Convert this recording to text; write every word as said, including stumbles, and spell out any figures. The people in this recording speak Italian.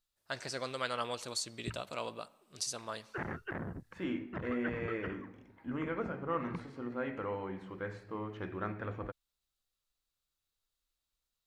Anche secondo me non ha molte possibilità, però vabbè, non si sa mai. Sì, e l'unica cosa però, non so se lo sai, però il suo testo, cioè durante la sua